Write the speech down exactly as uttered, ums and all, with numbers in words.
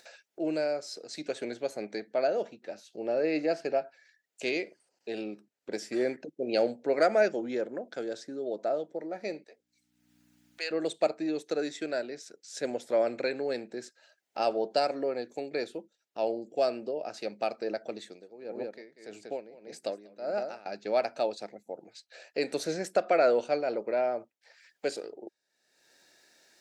unas situaciones bastante paradójicas. Una de ellas era que el presidente tenía un programa de gobierno que había sido votado por la gente, pero los partidos tradicionales se mostraban renuentes a votarlo en el Congreso, aun cuando hacían parte de la coalición de gobierno que, que se supone está orientada a llevar a cabo esas reformas. Entonces esta paradoja la logra, pues,